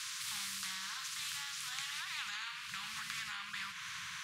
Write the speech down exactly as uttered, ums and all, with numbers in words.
And uh, I'll see you guys later. And um, don't forget, I'm Bill.